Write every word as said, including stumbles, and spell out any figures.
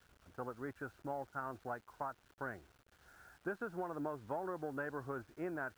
until it reaches small towns like Krotz Springs. This is one of the most vulnerable neighborhoods in that